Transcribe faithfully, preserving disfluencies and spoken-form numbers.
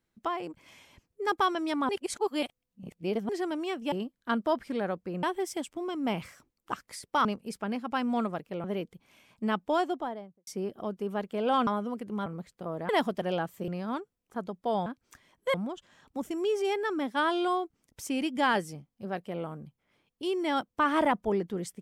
πάει να πάμε μια μαθήκη σχολή. Διερευνήσαμε μια διαδρομή, unpopular opinion, κάθεση ας πούμε μεχ. Εντάξει, πάμε. Η Ισπανία είχα πάει μόνο Βαρκελόνα. Να πω εδώ παρένθεση ότι η Βαρκελόνα, να δούμε και τι μάλλον μέχρι τώρα, δεν έχω τρελαθεί, θα το πω. Δεν όμως, μου θυμίζει ένα μεγάλο ψηρή γκάζι η Βαρκελόνη. Είναι πάρα πολύ τουριστική